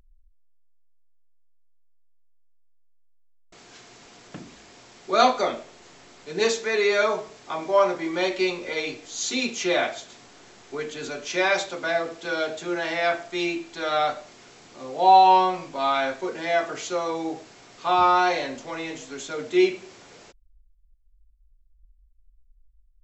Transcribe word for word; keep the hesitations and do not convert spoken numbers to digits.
Welcome. In this video I'm going to be making a sea chest, which is a chest about uh, two and a half feet uh, long by a foot and a half or so high and twenty inches or so deep.